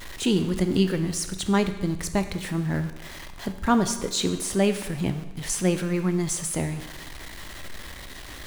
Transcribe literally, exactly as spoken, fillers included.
She, with an eagerness which might have been expected from her, had promised that she would slave for him if slavery were necessary.